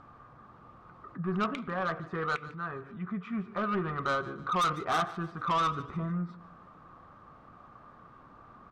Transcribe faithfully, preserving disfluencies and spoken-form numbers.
There's nothing bad I can say about this knife. You could choose everything about it. The color of the axis, the color of the pins.